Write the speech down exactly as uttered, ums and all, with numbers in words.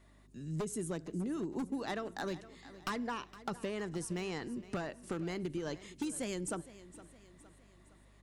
this is like new. I don't like. I'm not a fan of this man, but for men to be like, he's saying something.